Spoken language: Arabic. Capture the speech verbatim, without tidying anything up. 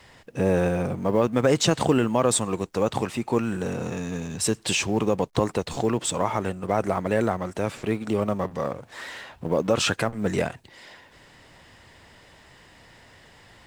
آه، ما بق- ما بقتش ادخل الماراثون اللي كنت بدخل فيه كل آه، ست شهور ده، بطلت ادخله بصراحة، لانه بعد العملية اللي عملتها في رجلي وانا ما ب... ما بقدرش اكمل يعني.